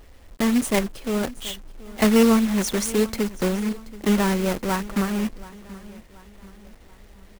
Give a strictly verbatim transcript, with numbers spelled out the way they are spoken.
Then said Kilhuch, "Everyone has received his boon, and I yet lack mine."